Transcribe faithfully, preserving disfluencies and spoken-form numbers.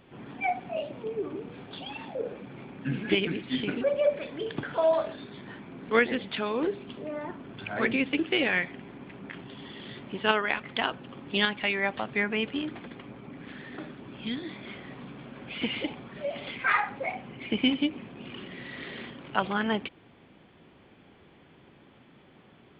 Baby shoes. Where's his toes? Yeah. Where do you think they are? He's all wrapped up. You know like how you wrap up your babies? Yeah. Alana.